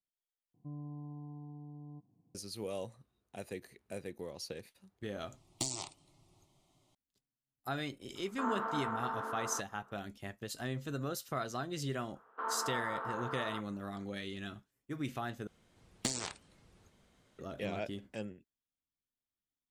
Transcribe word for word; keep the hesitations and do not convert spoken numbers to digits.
As well. I think I think we're all safe. Yeah. I mean, even with the amount of fights that happen on campus, I mean, for the most part, as long as you don't stare at, look at anyone the wrong way, you know, you'll be fine for the. Yeah, lucky. and